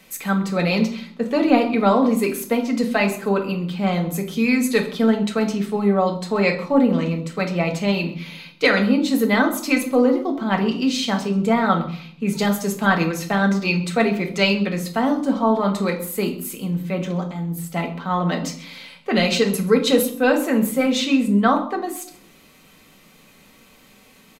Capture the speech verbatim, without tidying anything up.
It's come to an end. The thirty-eight-year-old is expected to face court in Cairns, accused of killing twenty-four-year-old Toya Cordingley in twenty eighteen. Derryn Hinch has announced his political party is shutting down. His Justice Party was founded in twenty fifteen but has failed to hold on to its seats in federal and state parliament. The nation's richest person says she's not the mistake.